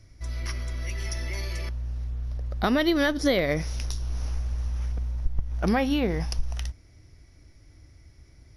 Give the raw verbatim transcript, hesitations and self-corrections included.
I'm not even up there. I'm right here.